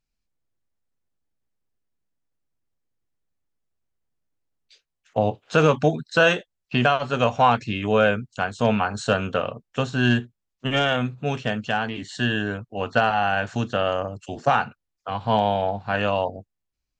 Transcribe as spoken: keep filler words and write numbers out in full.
哦，这个不，这提到这个话题，我也感受蛮深的，就是因为目前家里是我在负责煮饭，然后还有